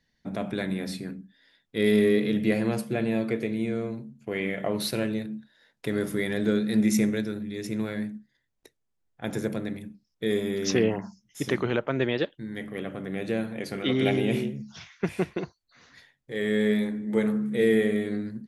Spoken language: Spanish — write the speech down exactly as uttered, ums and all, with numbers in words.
Tanta planeación. Eh, el viaje más planeado que he tenido fue a Australia, que me fui en, el do- en diciembre de dos mil diecinueve, antes de pandemia. Sí. Eh, ¿Y te cogió sí, la pandemia ya? me cogí la pandemia ya, eso no lo Y planeé. Eh, bueno, eh,